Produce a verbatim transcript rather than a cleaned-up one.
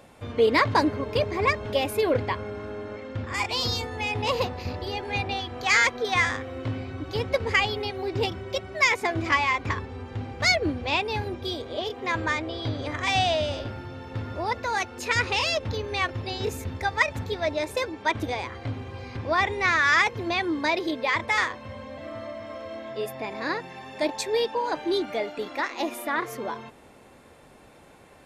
बिना पंखों के भला कैसे उड़ता? अरे ये मैंने ये मैंने क्या किया? गिद्ध भाई ने मुझे कितना समझाया था, पर मैंने उनकी एक ना मानी। हाय, वो तो अच्छा है कि मैं अपने इस कवच की वजह से बच गया, वरना आज मैं मर ही जाता। इस तरह कछुए को अपनी गलती का एहसास हुआ।